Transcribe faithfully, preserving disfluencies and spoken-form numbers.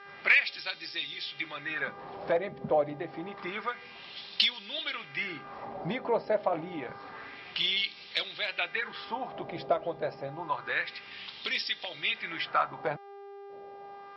prestes a dizer isso de maneira peremptória e definitiva, que o número de microcefalia, que é um verdadeiro surto que está acontecendo no Nordeste, principalmente no estado do Pernambuco,